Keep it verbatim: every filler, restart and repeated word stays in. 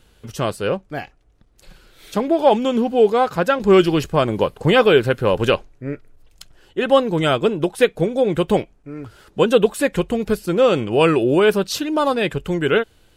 붙여놨어요. 네. 정보가 없는 후보가 가장 보여주고 싶어하는 것, 공약을 살펴보죠. 음. 일 번 공약은 녹색 공공교통. 음. 먼저 녹색 교통 패스는 월 오에서 칠만 원의 교통비를